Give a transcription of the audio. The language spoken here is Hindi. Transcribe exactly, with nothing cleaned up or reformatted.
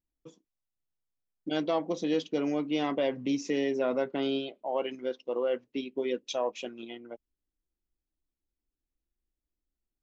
मैं तो आपको सजेस्ट करूंगा कि आप एफडी से ज्यादा कहीं और इन्वेस्ट करो। एफडी कोई अच्छा ऑप्शन नहीं है इन्वेस्ट।